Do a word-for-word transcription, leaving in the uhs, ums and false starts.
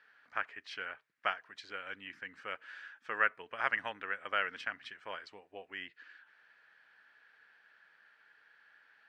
package uh, back, which is a, a new thing for, for Red Bull. But having Honda there in the championship fight is what, what we